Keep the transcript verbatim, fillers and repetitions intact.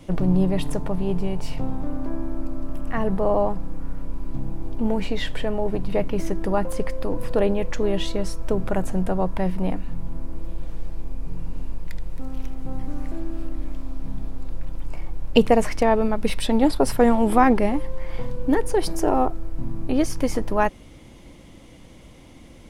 albo nie wiesz, co powiedzieć, albo musisz przemówić w jakiejś sytuacji, w której nie czujesz się stuprocentowo pewnie. I teraz chciałabym, abyś przeniosła swoją uwagę na coś, co jest w tej sytuacji.